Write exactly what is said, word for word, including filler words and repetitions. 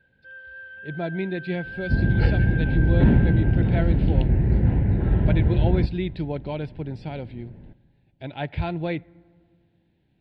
It might mean that you have first to do something that you weren't maybe preparing for, but it will always lead to what God has put inside of you. And I can't wait